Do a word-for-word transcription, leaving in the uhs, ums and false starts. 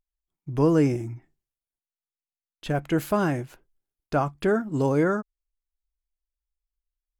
Bullying. Chapter five. Doctor, Lawyer,